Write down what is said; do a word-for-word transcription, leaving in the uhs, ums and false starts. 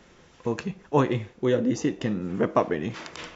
okay oh eh oh ya they said can wrap up already